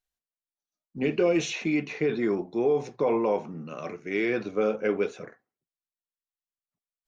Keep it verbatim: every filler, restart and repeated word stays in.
Nid oes hyd heddiw gof golofn ar fedd fy ewythr.